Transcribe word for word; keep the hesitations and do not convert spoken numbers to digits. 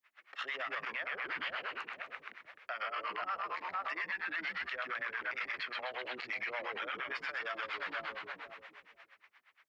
Tre andningar. Det är lika med två grader, det vill säga